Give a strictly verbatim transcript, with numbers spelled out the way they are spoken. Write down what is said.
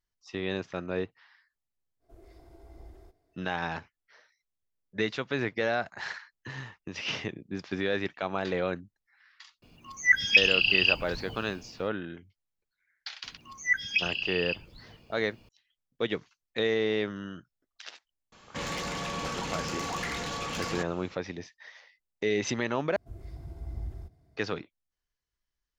siguen estando ahí. Nah, de hecho pensé que era, pensé que después iba a decir camaleón, pero que desaparezca con el sol, nada que ver. Ok, voy yo. Em, fácil, estoy dando muy fáciles. Eh, si me nombra, ¿qué soy?